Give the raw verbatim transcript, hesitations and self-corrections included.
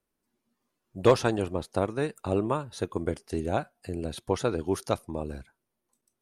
Dos años más tarde, Alma se convertirá en la esposa de Gustav Mahler.